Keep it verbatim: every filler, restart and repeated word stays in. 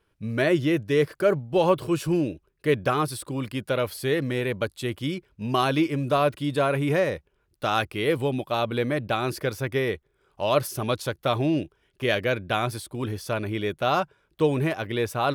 میں یہ دیکھ کر بہت خوش ہوں کہ ڈانس اسکول کی طرف سے میرے بچے کی مالی امداد کی جا رہی ہے تاکہ وہ مقابلے میں ڈانس کر سکے، اور سمجھ سکتا ہوں کہ اگر ڈانس اسکول حصہ نہیں لیتا تو انہیں اگلے سال